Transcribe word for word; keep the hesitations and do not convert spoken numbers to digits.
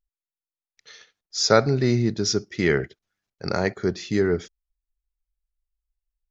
Suddenly he disappeared, and I could hear a